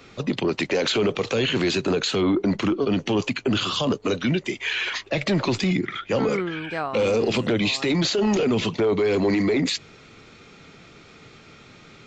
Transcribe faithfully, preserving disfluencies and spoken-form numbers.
die politiek, ek sou in 'n party gewees het en ek sou in, in politiek ingegaan het, maar ek doen dit nie. Ek doen kultuur, jammer. Mm, ja. uh, of ek nou die stem sing en of ek nou by 'n monument